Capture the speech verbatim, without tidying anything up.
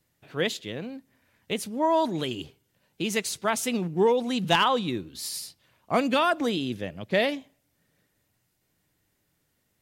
Christian. It's worldly. He's expressing worldly values, ungodly even, okay?